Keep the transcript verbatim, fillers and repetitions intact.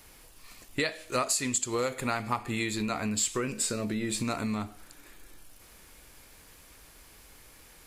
Yeah, that seems to work, and I'm happy using that in the sprints, and I'll be using that in my